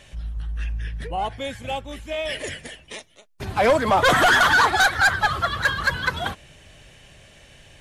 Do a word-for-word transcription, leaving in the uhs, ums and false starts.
वापस रख उसे।哎呦我的妈！